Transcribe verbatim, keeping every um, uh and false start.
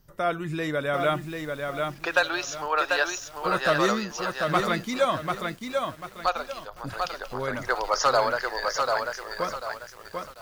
Está Luis Leiva, le habla. Luis Leiva, le habla. ¿Qué tal, Luis? Muy buenos días. ¿Cómo está? ¿Bien? ¿Cómo está? ¿Más tranquilo? ¿Más tranquilo? Más tranquilo. Más tranquilo. Más tranquilo. Bueno. ¿Qué pasó ahora? ¿Qué pasó ahora? ¿Qué pasó ahora?